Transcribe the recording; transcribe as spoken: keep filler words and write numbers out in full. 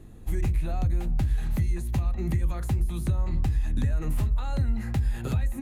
für die Klage. Wie ist Paten, wir wachsen zusammen, lernen von allen, reißen